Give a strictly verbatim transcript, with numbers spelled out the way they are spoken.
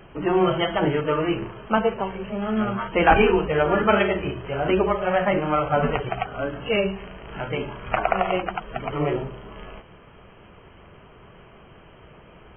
Usted uno ya está, yo te lo digo. Más despacio, si no, no. Te la digo, te la vuelvo a repetir. Te la digo por otra vez y no me lo sabes decir. ¿Qué? La tengo. La tengo.